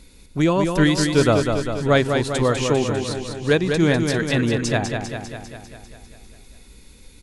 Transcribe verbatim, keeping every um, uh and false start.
We all, we all three stood up, up rifles to our shoulders, ready to answer any attack.